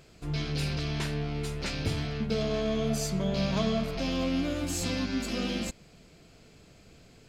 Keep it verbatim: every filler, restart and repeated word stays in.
Das macht alles unsere